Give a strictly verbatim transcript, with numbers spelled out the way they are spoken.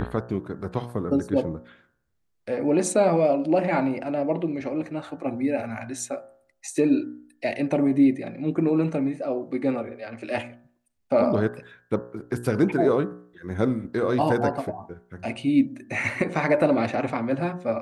خدته ك- ده تحفه الابلكيشن ده. بالظبط. آه، ولسه هو والله يعني انا برضو مش هقول لك انها خبره كبيره، انا لسه ستيل يعني انترميديت، يعني ممكن نقول انترميديت او بيجنر يعني في الاخر. ف برضه هي. طب استخدمت الاي اي؟ يعني هل الاي اي اه اه فادك في طبعا ال- اكيد. في حاجات انا مش عارف اعملها،